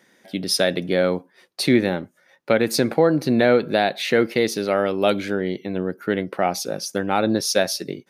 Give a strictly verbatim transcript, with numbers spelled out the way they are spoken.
you decide to go to them. But it's important to note that showcases are a luxury in the recruiting process. They're not a necessity.